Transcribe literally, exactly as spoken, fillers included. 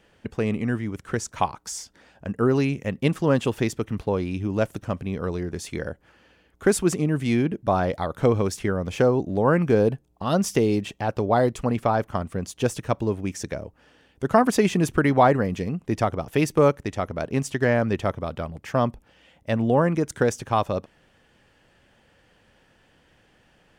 to play an interview with Chris Cox, an early and influential Facebook employee who left the company earlier this year. Chris was interviewed by our co-host here on the show, Lauren Goode, on stage at the Wired twenty-five conference just a couple of weeks ago. Their conversation is pretty wide-ranging. They talk about Facebook, they talk about Instagram, they talk about Donald Trump, and Lauren gets Chris to cough up.